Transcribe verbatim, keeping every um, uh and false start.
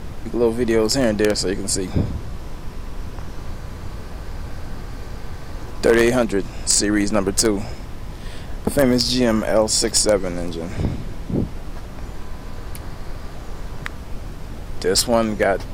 little videos here and there so you can see. thirty-eight hundred series number two, famous G M L sixty-seven engine. This one got